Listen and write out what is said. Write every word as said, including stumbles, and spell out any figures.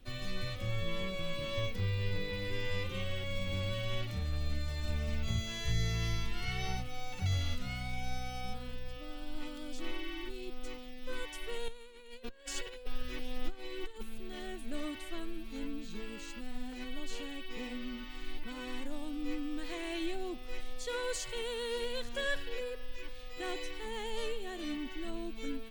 Schichtig liep, dat hij er in het lopen